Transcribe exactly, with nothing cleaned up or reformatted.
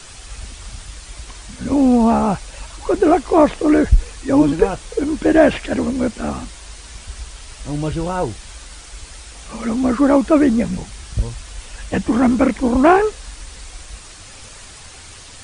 Nu, quando ela costa-lhe, é um, um pedescaro a matar. É um majorau? Ora, un majorau te venyem. Oh. E tornem per tornar,